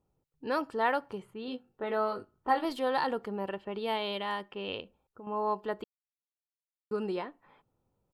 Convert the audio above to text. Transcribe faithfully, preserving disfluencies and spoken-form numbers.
No, claro que sí, pero tal vez yo a lo que me refería era que, como platicé un día,